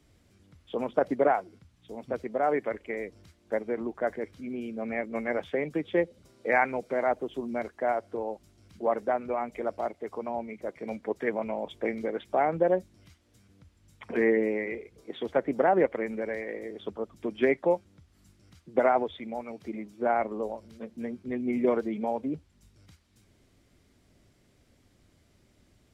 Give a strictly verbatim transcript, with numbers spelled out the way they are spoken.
sono stati bravi, sono stati bravi perché perdere Luca Cacchini non era, non era semplice, e hanno operato sul mercato guardando anche la parte economica, che non potevano spendere e espandere, e, e sono stati bravi a prendere soprattutto Dzeko, bravo Simone a utilizzarlo nel, nel migliore dei modi.